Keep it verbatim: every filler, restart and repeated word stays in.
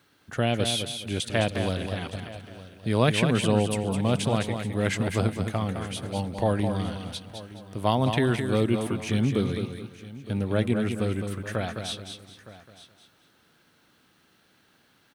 Travis, Travis just had to let it happen. The election, the election results were much like a congressional vote in Congress along party lines. The volunteers voted for Jim Bowie, and the regulars voted for Travis.